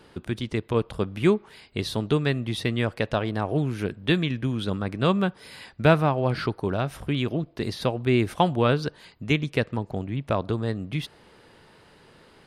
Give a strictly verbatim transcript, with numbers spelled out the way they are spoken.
Petit Épeautre bio et son domaine du Seigneur Katharina Rouge deux mille douze en Magnum, Bavarois chocolat, fruits, routes et sorbets framboises, délicatement conduits par domaine du